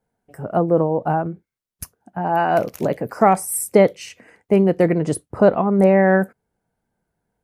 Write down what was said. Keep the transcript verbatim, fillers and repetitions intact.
a little, um, uh, like a cross stitch thing that they're going to just put on there.